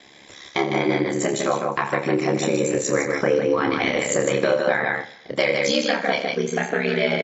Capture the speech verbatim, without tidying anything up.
And then in the Central African countries is where clade one is. So they both are, they're geographically separated,